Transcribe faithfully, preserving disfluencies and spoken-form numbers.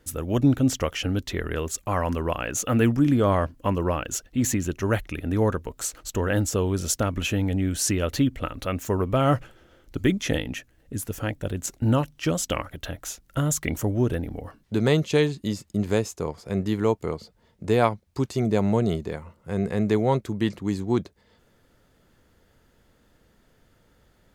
that wooden construction materials are on the rise, and they really are on the rise. He sees it directly in the order books. Stora Enso is establishing a new C L T plant, and for Robar, the big change is the fact that it's not just architects asking for wood anymore. The main change is investors and developers. They are putting their money there, and, and they want to build with wood.